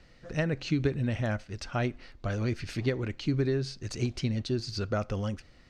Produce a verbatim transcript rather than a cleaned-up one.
and a cubit and a half its height. By the way, if you forget what a cubit is, it's eighteen inches. It's about the length